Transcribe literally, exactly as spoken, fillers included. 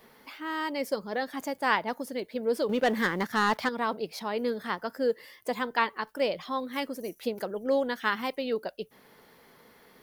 ถ้าในส่วนของเรื่องค่าใช้จ่ายถ้าคุณสนิทพิมพ์รู้สึกมีปัญหานะคะทางเราอีกช้อยหนึ่งค่ะก็คือจะทำการอัปเกรดห้องให้คุณสนิทพิมพ์กับลูกๆนะคะให้ไปอยู่กับอีก